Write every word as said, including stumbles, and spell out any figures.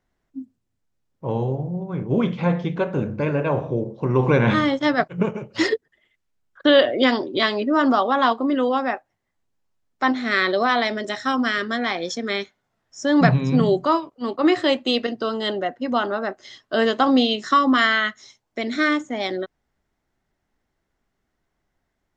โอ้ยอุ้ยแค่คิดก็ตื่นเต้นแล้วเนี่ยโอ้โหคนลุกเลยนะ ใช่ใช่แบบ คืออย่างอย่างที่วันบอกว่าเราก็ไม่รู้ว่าแบบปัญหาหรือว่าอะไรมันจะเข้ามาเมื่อไหร่ใช่ไหมซึ่ง อืแบบอหือหนูก็หนูก็ไม่เคยตีเป็นตัวเงินแบบพี่บอลว่าแบบเออจะต้องมีเข้ามาเป็นห้าแสน